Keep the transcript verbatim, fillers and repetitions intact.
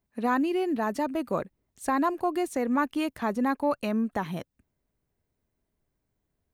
ᱨᱟᱹᱱᱤ ᱨᱮᱱ ᱨᱟᱡᱟ ᱵᱮᱜᱚᱨ ᱥᱟᱱᱟᱢ ᱠᱚᱜᱮ ᱥᱮᱨᱢᱟᱠᱤᱭᱟᱹ ᱠᱷᱟᱡᱱᱟ ᱠᱚ ᱮᱢ ᱛᱟᱦᱮᱸᱫ ᱾